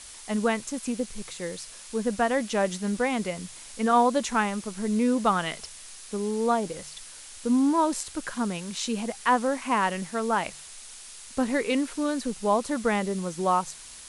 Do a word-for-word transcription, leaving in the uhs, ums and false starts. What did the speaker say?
and went to see the pictures with a better judge than Brandon, in all the triumph of her new bonnet, the lightest, the most becoming she had ever had in her life. But her influence with Walter Brandon was lost